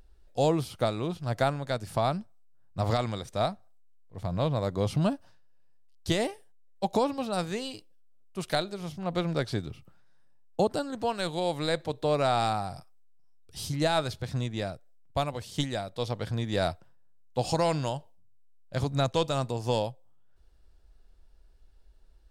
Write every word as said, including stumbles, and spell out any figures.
όλους τους καλούς να κάνουμε κάτι φαν, να βγάλουμε λεφτά, προφανώς, να δαγκώσουμε, και ο κόσμος να δει τους καλύτερους, ας πούμε, να παίζουν μεταξύ τους. Όταν λοιπόν εγώ βλέπω τώρα χιλιάδες παιχνίδια, πάνω από χίλια τόσα παιχνίδια το χρόνο, έχω δυνατότητα να το δω,